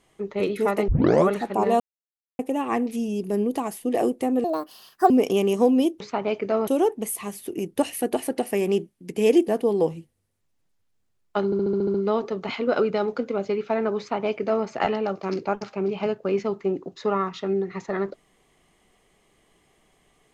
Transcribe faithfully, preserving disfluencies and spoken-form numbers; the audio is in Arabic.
متهيألي فعلا هو اللي وتحط خلاها عليها كده. عندي بنوته عسول قوي بتعمل هم يعني هوم ميد تبص عليها كده و... تورت، بس حسو تحفه تحفه تحفه يعني، بتهيالي بجد والله. الله، طب ده حلو قوي، ده ممكن تبعتيلي فعلا ابص عليها كده واسالها لو تعمل تعرف تعملي حاجه كويسه وتم... وبسرعه، عشان حاسه ان انا